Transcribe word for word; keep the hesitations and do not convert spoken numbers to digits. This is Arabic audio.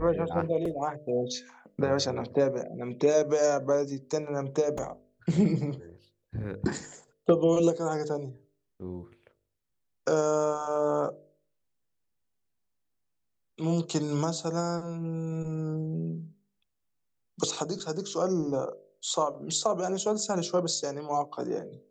يا باشا عشان ده ليه عهد يا باشا. ده يا باشا انا متابع انا متابع بلدي التاني انا متابع. ماشي. طب اقول لك على حاجه تانية. قول. آه ممكن مثلا، بس هديك هديك سؤال صعب، مش صعب يعني، سؤال سهل شويه بس يعني معقد يعني.